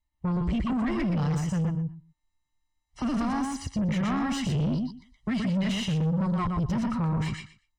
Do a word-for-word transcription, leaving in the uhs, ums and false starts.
Will people recognize them? For the vast majority, recognition will not be difficult.